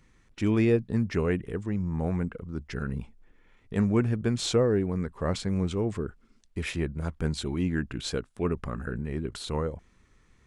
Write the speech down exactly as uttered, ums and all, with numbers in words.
Juliet enjoyed every moment of the journey, and would have been sorry when the crossing was over if she had not been so eager to set foot upon her native soil.